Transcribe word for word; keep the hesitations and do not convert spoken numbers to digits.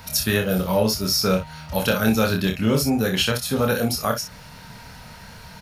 Sphären raus ist äh, auf der einen Seite Dirk Lürsen, der Geschäftsführer der Emsachs.